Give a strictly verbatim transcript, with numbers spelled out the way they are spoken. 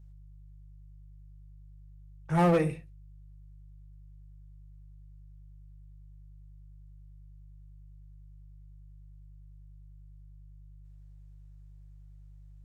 हाँ भाई।